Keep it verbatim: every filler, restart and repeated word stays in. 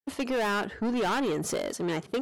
figure out who the audience is. I mean, I think